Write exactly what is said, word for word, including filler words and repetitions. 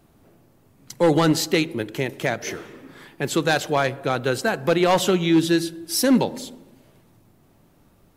or one statement can't capture. And so that's why God does that. But he also uses symbols.